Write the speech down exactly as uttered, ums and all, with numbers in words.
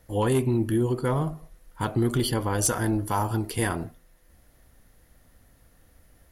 reuigen Bürger hat möglicherweise einen wahren Kern.